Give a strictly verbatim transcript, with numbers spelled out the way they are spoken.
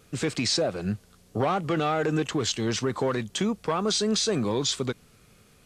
fifty-seven, Rod Bernard and the Twisters recorded two promising singles for the